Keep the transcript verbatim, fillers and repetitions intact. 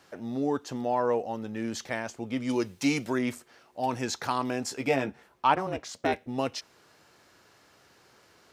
More tomorrow on the newscast. We'll give you a debrief on his comments. Again, I don't expect much